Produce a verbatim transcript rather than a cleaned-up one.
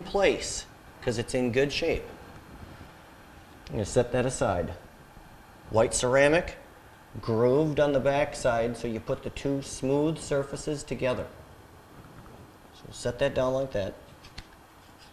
place because it's in good shape. I'm going to set that aside. White ceramic, grooved on the back side, so you put the two smooth surfaces together. So set that down like that.